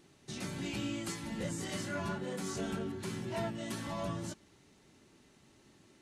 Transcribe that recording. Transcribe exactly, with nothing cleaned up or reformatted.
Please, Missus Robinson, heaven holds